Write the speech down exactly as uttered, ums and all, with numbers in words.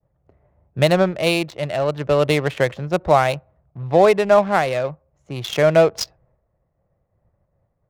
Minimum age and eligibility restrictions apply. Void in Ohio. See show notes